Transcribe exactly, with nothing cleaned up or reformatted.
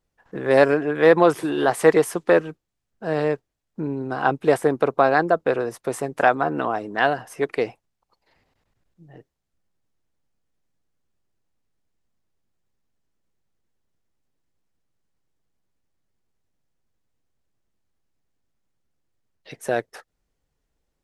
Ver- vemos las series súper eh, mm, amplias en propaganda, pero después en trama no hay nada, ¿sí o qué? Eh, Exacto.